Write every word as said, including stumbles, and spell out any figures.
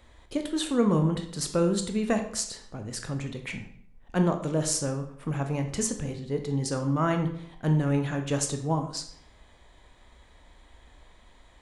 Kit was for a moment disposed to be vexed by this contradiction, and not the less so from having anticipated it in his own mind and knowing how just it was.